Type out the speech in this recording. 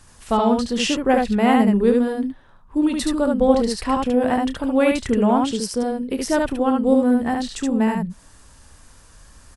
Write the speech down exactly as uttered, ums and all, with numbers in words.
found the shipwrecked men and women, whom he took on board his cutter and conveyed to Launceston, except one woman and two men.